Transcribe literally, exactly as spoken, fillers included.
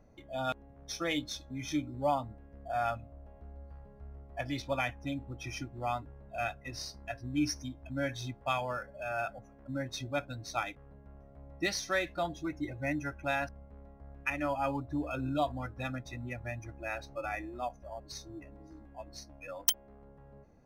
uh, trades you should run, um, at least what I think what you should run, uh, is at least the emergency power uh, of emergency weapon side. This trade comes with the Avenger class. I know I would do a lot more damage in the Avenger class, but I love the Odyssey and this is an Odyssey build.